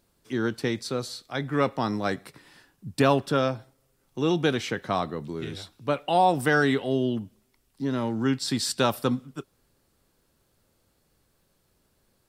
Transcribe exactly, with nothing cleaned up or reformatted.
irritates us. I grew up on like Delta, a little bit of Chicago blues, yeah. but all very old, you know, rootsy stuff. The, the